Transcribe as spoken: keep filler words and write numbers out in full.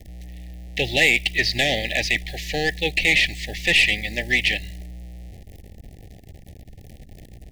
The lake is known as a preferred location for fishing in the region.